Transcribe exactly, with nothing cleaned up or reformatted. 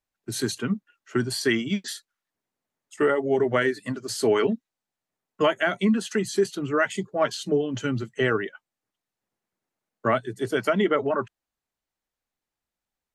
the system, through the seas, through our waterways, into the soil. Like our industry systems are actually quite small in terms of area, right? It's, it's only about one or two